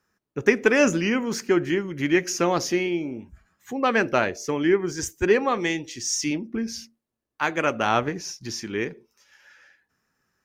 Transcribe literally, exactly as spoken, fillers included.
Eu tenho três livros que eu digo, diria que são assim fundamentais. São livros extremamente simples, agradáveis de se ler.